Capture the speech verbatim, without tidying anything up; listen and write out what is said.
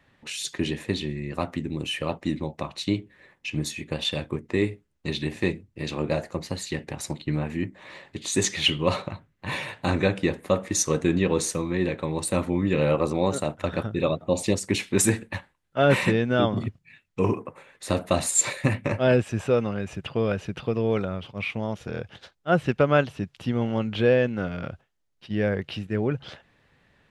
Ce que j'ai fait, j'ai rapidement, je suis rapidement parti. Je me suis caché à côté et je l'ai fait. Et je regarde comme ça s'il y a personne qui m'a vu. Et tu sais ce que je vois? Un gars qui a pas pu se retenir au sommet, il a commencé à vomir. Et heureusement, ça n'a pas capté leur attention ce que je faisais. Ah, c'est énorme. Oh, ça passe. Ouais, c'est ça, non, mais c'est trop, ouais, c'est trop drôle, hein, franchement. C'est ah, c'est pas mal ces petits moments de gêne euh, qui, euh, qui se déroulent.